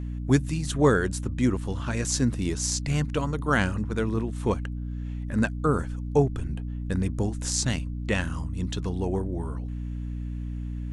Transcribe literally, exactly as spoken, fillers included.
With these words, the beautiful Hyacinthia stamped on the ground with her little foot, and the earth opened, and they both sank down into the lower world.